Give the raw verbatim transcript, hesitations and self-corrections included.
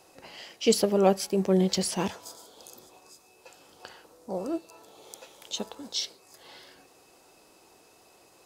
și să vă luați timpul necesar. Bun. Și atunci